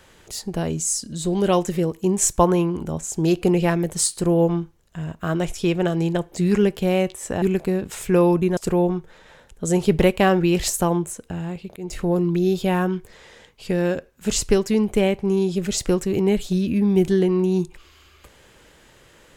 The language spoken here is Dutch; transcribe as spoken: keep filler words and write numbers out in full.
Dat is zonder al te veel inspanning, dat is mee kunnen gaan met de stroom, uh, aandacht geven aan die natuurlijkheid, uh, natuurlijke flow, die stroom. Dat is een gebrek aan weerstand. Uh, je kunt gewoon meegaan. Je verspilt je tijd niet, je verspilt je energie, je middelen niet.